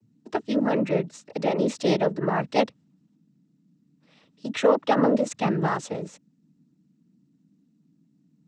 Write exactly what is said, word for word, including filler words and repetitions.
a few hundreds at any state of the market. He groped among his canvases.